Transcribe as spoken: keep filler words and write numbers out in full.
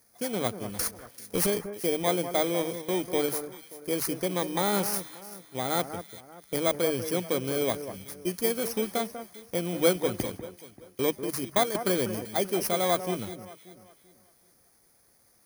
tiene vacunas. Entonces queremos alentar a los productores que el sistema más barato es la prevención por medio de vacunas y que resulta en un buen control. Lo principal es prevenir, hay que usar la vacuna.